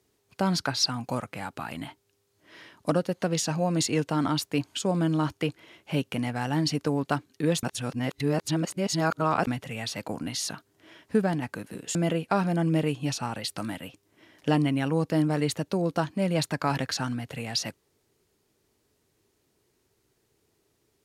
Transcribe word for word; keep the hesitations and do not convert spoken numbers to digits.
Tanskassa on korkea paine. Odotettavissa huomisiltaan asti Suomenlahti, heikkenevää länsituulta, yöstä metriä sekunnissa. Hyvä näkyvyys. Meri, Ahvenanmeri ja Saaristomeri. Lännen ja luoteen välistä tuulta neljästä kahdeksaan metriä sekunnissa.